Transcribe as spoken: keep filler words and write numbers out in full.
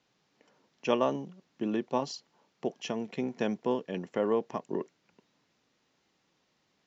Jalan Belibas Po Chiak Keng Temple and Farrer Park Road